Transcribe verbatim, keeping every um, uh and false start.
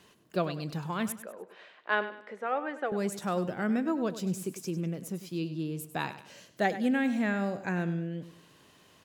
going into high school. Because um, I was always told, I remember watching sixty minutes a few years back, that you know how um,